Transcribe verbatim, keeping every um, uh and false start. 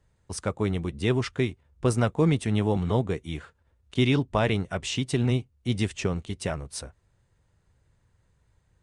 с какой-нибудь девушкой, познакомить у него много их. Кирилл парень общительный, и девчонки тянутся.